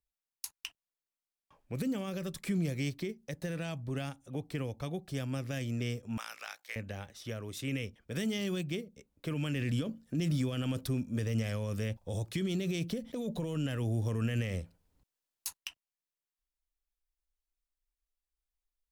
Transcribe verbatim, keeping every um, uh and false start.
Muthenya wa gatatu kiumia giki eterera mbura gukiroka gukia mathaini ma thaa kenda cia rucini. Mithenya iyo ingi kirumaniririo ni riua na matu mithenya yothe. Oho kiumia giki ni gukorwo na ruhuho runene.